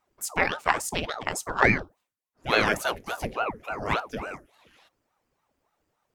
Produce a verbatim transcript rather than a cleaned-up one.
It's very fascinating, Casper. Yeah, it's a